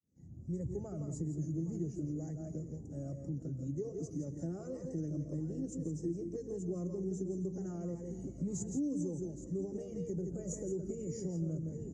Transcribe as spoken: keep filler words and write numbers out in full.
Mi raccomando, se vi è piaciuto il video lasciate un like eh, appunto al video, iscrivetevi al canale, attivate la campanellina, su questa gameplay uno sguardo al mio secondo canale. Mi scuso nuovamente per questa location